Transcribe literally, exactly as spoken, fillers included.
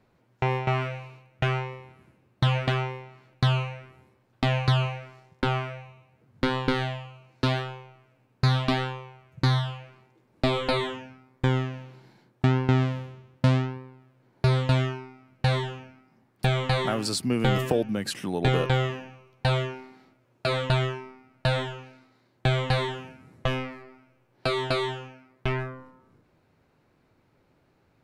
I was just moving the fold mixture a little bit.